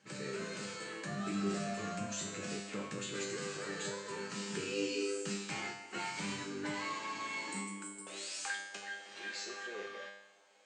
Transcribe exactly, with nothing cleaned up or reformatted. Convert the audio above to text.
El lugar con música de todos los tiempos. Kiss F M. Kiss F M.